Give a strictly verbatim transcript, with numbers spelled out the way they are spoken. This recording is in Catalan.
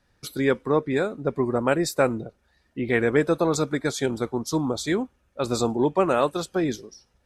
indústria pròpia de programari estàndard, i gairebé totes les aplicacions de consum massiu es desenvolupen a altres països.